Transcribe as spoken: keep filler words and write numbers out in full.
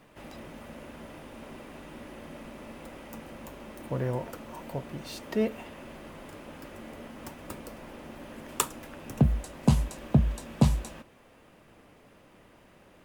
これをコピーして